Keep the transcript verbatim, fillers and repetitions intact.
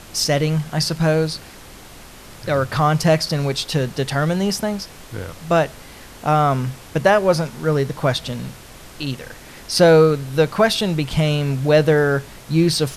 setting, I suppose, or context in which to determine these things. Yeah. But um, but that wasn't really the question either. So the question became whether use of